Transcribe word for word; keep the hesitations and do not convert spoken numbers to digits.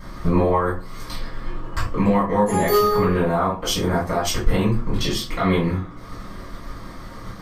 The more, the more, more connections coming in and out, so you're gonna have faster ping, which is, I mean,